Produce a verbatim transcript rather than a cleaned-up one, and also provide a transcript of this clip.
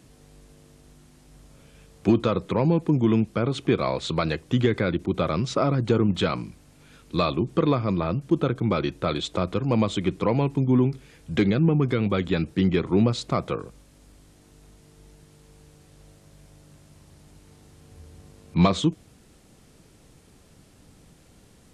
Putar tromol penggulung per spiral sebanyak tiga kali putaran searah jarum jam. Lalu perlahan-lahan putar kembali tali starter memasuki tromol penggulung dengan memegang bagian pinggir rumah starter. Masuk